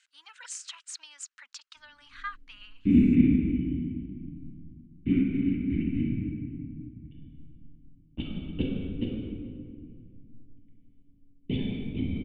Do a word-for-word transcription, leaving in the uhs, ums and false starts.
He never strikes me as particularly happy.